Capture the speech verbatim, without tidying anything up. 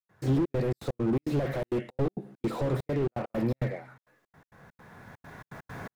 líderes son Luis Lacalle Pou y Jorge Larrañaga.